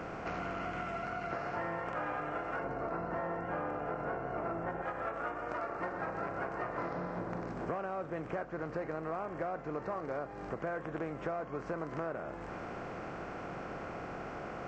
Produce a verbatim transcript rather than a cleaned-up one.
Ronau has been captured and taken under armed guard to Latonga, preparatory to being charged with Simmons' murder.